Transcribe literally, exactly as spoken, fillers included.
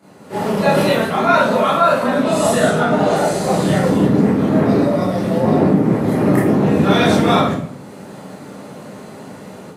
يا شباب